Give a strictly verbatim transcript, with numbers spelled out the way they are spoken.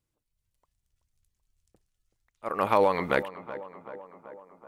I don't know how long I'm back.